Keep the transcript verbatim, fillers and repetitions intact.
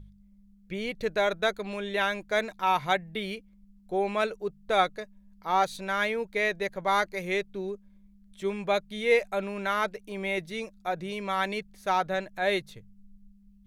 पीठ दर्दक मूल्याङ्कन आ हड्डी, कोमल ऊतक आ स्नायुकेँ देखबाक हेतु चुम्बकीय अनुनाद इमेजिंग अधिमानित साधन अछि।